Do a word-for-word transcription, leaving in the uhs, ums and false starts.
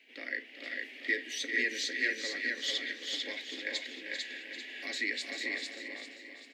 tai, tai tietyssä pienessä hiekkalakerrossa tapahtuneesta asiasta. asiasta.